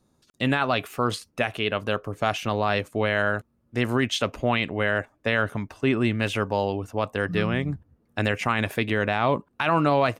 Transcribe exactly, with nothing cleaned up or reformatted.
in that like first decade of their professional life where they've reached a point where they are completely miserable with what they're doing mm. and they're trying to figure it out. I don't know. I,